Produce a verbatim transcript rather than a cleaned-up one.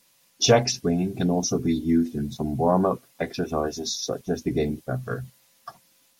Check swinging can also be used in some warm-up exercises such as the game pepper.